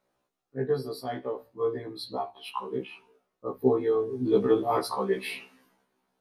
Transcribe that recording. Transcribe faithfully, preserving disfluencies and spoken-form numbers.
It is the site of Williams Baptist College, a four-year liberal arts college.